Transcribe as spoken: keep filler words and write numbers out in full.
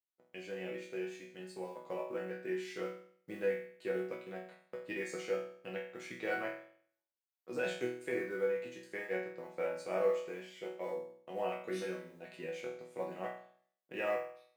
zseniális teljesítmény, szóval a kalaplengetés mindenki előtt, akinek aki részese ennek a sikernek. Az első fél időben egy kicsit félretettem a Ferencvárost, és a, a Monaco nagyon neki esett a Fradinak. Ugye a